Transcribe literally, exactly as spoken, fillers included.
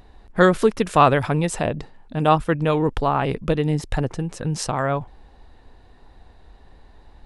Her afflicted father hung his head, and offered no reply but in his penitence and sorrow.